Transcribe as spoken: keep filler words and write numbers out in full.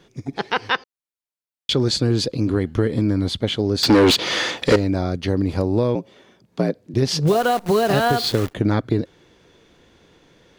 Special listeners in Great Britain and the special listeners in uh, Germany, hello. But this what up, what episode up? could not be...